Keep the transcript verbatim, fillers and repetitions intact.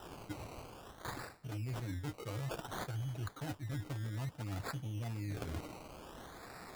La nouvelle décor permet de continuer son mouvement pendant un second guerre mondiale.